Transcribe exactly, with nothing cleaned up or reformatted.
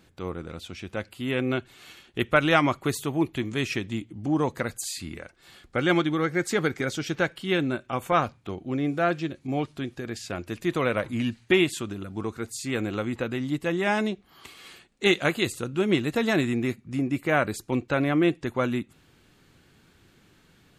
della società Kien, e parliamo a questo punto invece di burocrazia. Parliamo di burocrazia perché la società Kien ha fatto un'indagine molto interessante. Il titolo era Il peso della burocrazia nella vita degli italiani e ha chiesto a duemila italiani di, indi- di indicare spontaneamente quali